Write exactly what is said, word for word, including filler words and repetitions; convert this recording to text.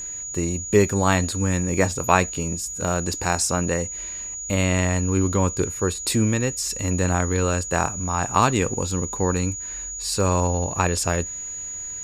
the big Lions win against the Vikings uh, this past Sunday. And we were going through the first two minutes, and then I realized that my audio wasn't recording, so I decided